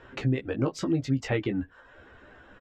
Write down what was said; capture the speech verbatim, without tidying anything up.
commitment, not something to be taken